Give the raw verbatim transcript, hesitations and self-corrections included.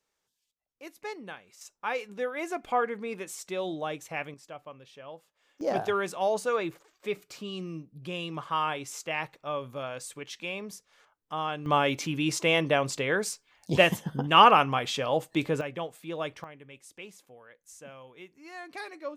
It's been nice. I there is a part of me that still likes having stuff on the shelf. Yeah. But there is also a fifteen game high stack of uh, Switch games on my T V stand downstairs. That's not on my shelf because I don't feel like trying to make space for it. So it, yeah, it kind of goes